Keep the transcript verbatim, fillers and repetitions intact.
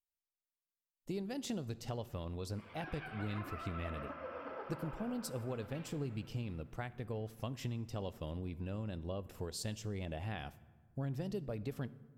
The invention of the telephone was an epic win for humanity. The components of what eventually became the practical, functioning telephone we've known and loved for a century and a half were invented by different